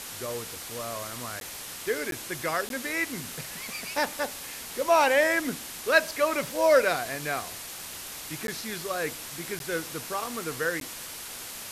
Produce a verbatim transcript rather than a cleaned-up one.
go with the flow. And I'm like, dude, it's the Garden of Eden. Come on, AIM. Let's go to Florida. And no, because she's like, because the, the problem with a very